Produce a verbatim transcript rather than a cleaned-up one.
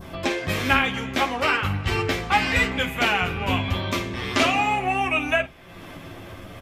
Now you come around, a dignified woman.